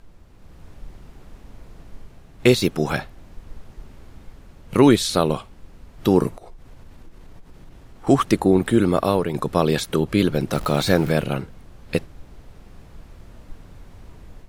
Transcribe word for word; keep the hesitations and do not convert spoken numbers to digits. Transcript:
Esipuhe. Ruissalo, Turku. Huhtikuun kylmä aurinko paljastuu pilven takaa sen verran,